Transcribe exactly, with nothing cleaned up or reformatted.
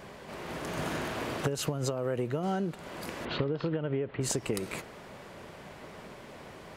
This one's already gone, so this is going to be a piece of cake.